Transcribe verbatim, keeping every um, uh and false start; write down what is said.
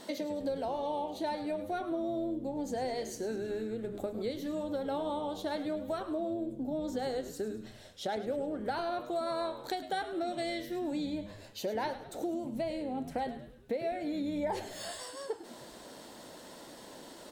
Le jour de l'an, j'allions voir mon gonzesse. Le premier jour de l'an, j'allions voir mon gonzesse. J'allions la voir, prête à me réjouir. Je la trouvais en train de périr.